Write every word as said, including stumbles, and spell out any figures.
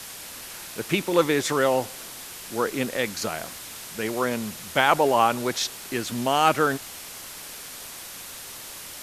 The people of Israel were in exile. They were in Babylon, which is modern